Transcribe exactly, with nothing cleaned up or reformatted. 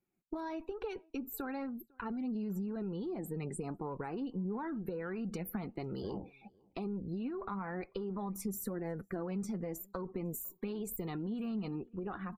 Well, I think it it's sort of, I'm going to use you and me as an example, right? You are very different than me. And you are able to sort of go into this open space in a meeting, and we don't have